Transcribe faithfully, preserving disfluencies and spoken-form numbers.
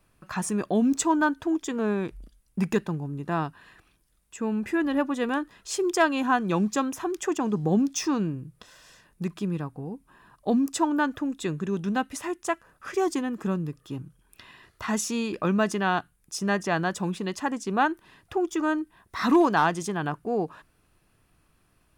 가슴에 엄청난 통증을 느꼈던 겁니다. 좀 표현을 해보자면 심장이 한 영 점 삼 초 정도 멈춘 느낌이라고. 엄청난 통증, 그리고 눈앞이 살짝 흐려지는 그런 느낌. 다시 얼마 지나, 지나지 않아 정신을 차리지만 통증은 바로 나아지진 않았고